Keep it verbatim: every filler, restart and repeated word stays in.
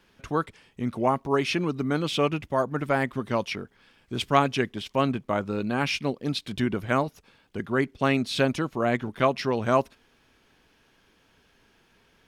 Network in cooperation with the Minnesota Department of Agriculture. This project is funded by the National Institute of Health, the Great Plains Center for Agricultural Health,